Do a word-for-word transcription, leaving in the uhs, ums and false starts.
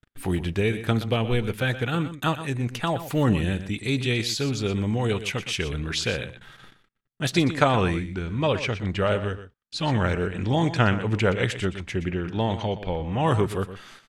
for you today that comes by way of the fact that I'm out in California at the A J Souza Memorial Truck Show in Merced. My esteemed colleague, the Muller trucking driver, songwriter, and longtime Overdrive Extra contributor, Long Haul Paul Marhofer,